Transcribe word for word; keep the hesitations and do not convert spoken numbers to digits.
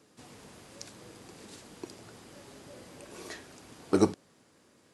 Like a